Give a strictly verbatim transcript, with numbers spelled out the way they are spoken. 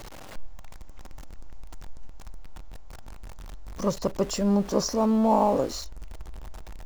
просто почему-то сломалась.